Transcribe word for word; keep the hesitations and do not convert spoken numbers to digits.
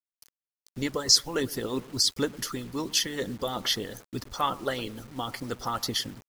Nearby Swallowfield was split between Wiltshire and Berkshire, with Part Lane marking the partition.